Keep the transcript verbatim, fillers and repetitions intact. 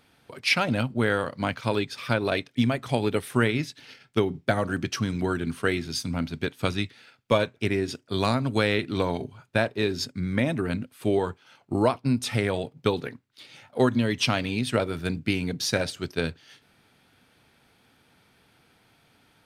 China, where my colleagues highlight, you might call it a phrase, the boundary between word and phrase is sometimes a bit fuzzy, but it is lan wei lo. That is Mandarin for rotten tail building. Ordinary Chinese, rather than being obsessed with the